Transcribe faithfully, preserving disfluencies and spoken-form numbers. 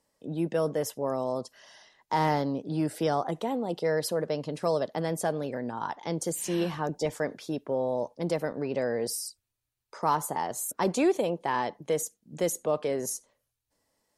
You build this world and you feel, again, like you're sort of in control of it. And then suddenly you're not. And to see how different people and different readers process. I do think that this this book is